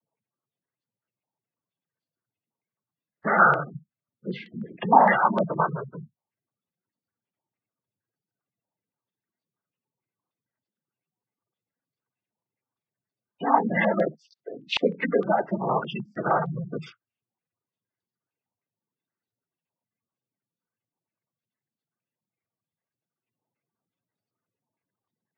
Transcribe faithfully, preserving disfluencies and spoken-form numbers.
Anladım anladım. Yani evet, şekli de zaten o istirarlıdır.